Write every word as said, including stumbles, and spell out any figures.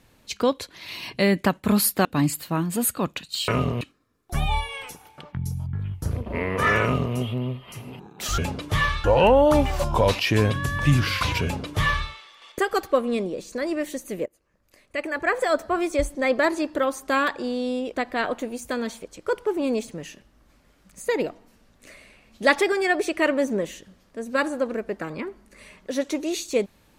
kot, ta prosta państwa zaskoczyć. Co w kocie piszczy? Co kot powinien jeść? No niby wszyscy wiedzą. Tak naprawdę odpowiedź jest najbardziej prosta i taka oczywista na świecie. Kot powinien jeść myszy. Serio. Dlaczego nie robi się karmy z myszy? To jest bardzo dobre pytanie. Rzeczywiście